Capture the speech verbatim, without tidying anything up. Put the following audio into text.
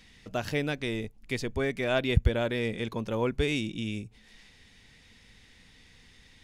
Cartagena que, que se puede quedar y esperar eh, el contragolpe y... y